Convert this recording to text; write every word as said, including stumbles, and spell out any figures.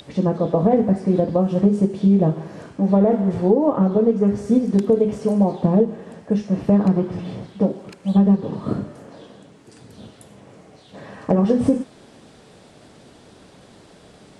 schéma corporel parce qu'il va devoir gérer ces pieds-là. Donc voilà à nouveau un bon exercice de connexion mentale que je peux faire avec lui. Donc, on va d'abord. Alors je ne sais pas.